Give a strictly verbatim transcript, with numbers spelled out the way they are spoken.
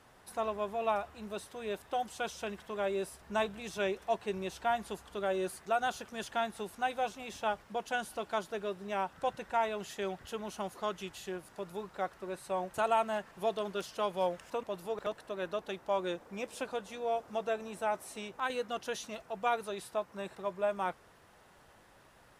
Stalowa Wola inwestuje w tą przestrzeń, która jest najbliżej okien mieszkańców, która jest dla naszych mieszkańców najważniejsza, bo często każdego dnia potykają się, czy muszą wchodzić w podwórka, które są zalane wodą deszczową. To podwórko, które do tej pory nie przechodziło modernizacji, a jednocześnie o bardzo istotnych problemach.